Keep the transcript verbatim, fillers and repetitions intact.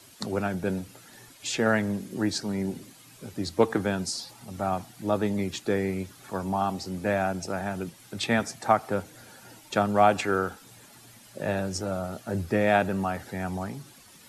when I've been sharing recently at these book events about loving each day for moms and dads, I had a, a chance to talk to John Roger as a, a dad in my family.